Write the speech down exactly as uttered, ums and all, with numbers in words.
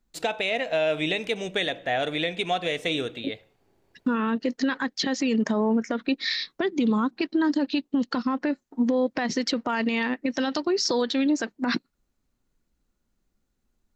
उसका पैर अ, विलन के मुंह पे लगता है और विलन की मौत वैसे ही होती है। हाँ, कितना अच्छा सीन था वो, मतलब कि पर दिमाग कितना था कि कहाँ पे वो पैसे छुपाने हैं, इतना तो कोई सोच भी नहीं सकता।